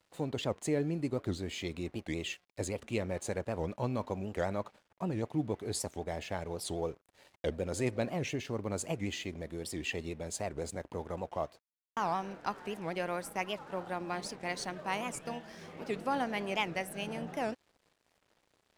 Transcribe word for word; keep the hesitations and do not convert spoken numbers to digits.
Fontosabb cél mindig a közösségépítés, ezért kiemelt szerepe van annak a munkának, amely a klubok összefogásáról szól. Ebben az évben elsősorban az egészségmegőrzés egyében szerveznek programokat. A Aktív Magyarországért programban sikeresen pályáztunk, úgyhogy valamennyi rendezvényünkön